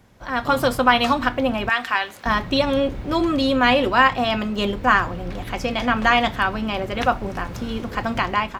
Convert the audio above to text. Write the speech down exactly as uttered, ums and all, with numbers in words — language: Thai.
ความสะดวกสบายในห้องพักเป็นยังไงบ้างคะเตียงนุ่มดีไหมหรือว่าแอร์มันเย็นหรือเปล่าอะไรอย่างเงี้ยค่ะช่วยแนะนำได้นะคะว่ายังไงเราจะได้ปรับปรุงตามที่ลูกค้าต้องการได้ค่ะ